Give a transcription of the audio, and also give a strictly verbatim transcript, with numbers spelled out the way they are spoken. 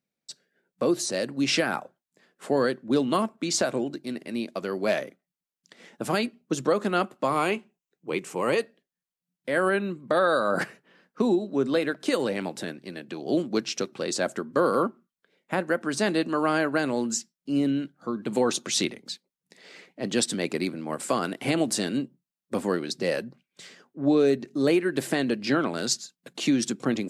Both said, "We shall, for it will not be settled in any other way." The fight was broken up by, wait for it, Aaron Burr, who would later kill Hamilton in a duel, which took place after Burr had represented Maria Reynolds in her divorce proceedings. And just to make it even more fun, Hamilton, before he was dead, would later defend a journalist accused of printing